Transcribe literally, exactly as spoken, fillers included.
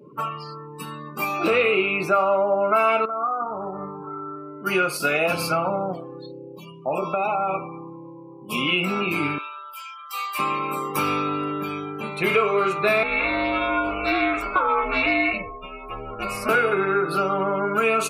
Plays all night long, real sad songs, all about me and you. Two doors down, there's Bonnie, serves them real